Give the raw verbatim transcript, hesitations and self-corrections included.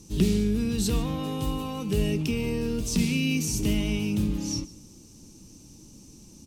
Lose all the guilty stains.